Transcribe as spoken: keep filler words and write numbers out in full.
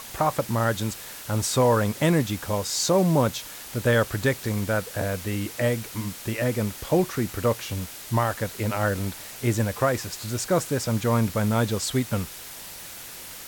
profit margins and soaring energy costs so much that they are predicting that uh, the egg the egg and poultry production market in Ireland is in a crisis. To discuss this, I'm joined by Nigel Sweetman,